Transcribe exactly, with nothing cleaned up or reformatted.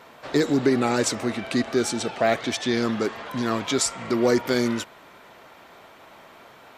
It would be nice if we could keep this as a practice gym, but, you know, just the way things